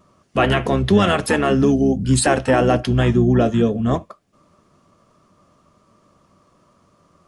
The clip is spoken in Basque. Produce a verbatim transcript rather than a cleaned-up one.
Baina kontuan hartzen al dugu gizartea aldatu nahi dugula diogunok?